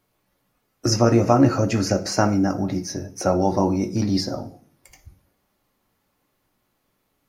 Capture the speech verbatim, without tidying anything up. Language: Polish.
Zwariowany chodził za psami na ulicy, całował je i lizał.